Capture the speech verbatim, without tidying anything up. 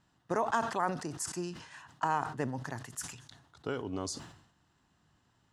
proatlantický a demokratický. Kto je od nás